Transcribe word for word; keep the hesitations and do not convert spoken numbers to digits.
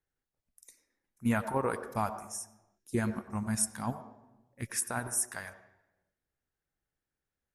Mia koro ekbatis, kiam Romeskaŭ ekstaris kaj atendis.